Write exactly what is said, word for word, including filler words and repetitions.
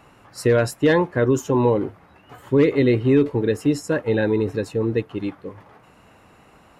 Sebastián Caruso Moll fue elegido congresista en la administración de Quirino.